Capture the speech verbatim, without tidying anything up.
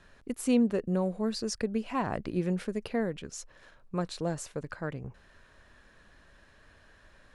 It seemed that no horses could be had, even for the carriages, much less for the carting.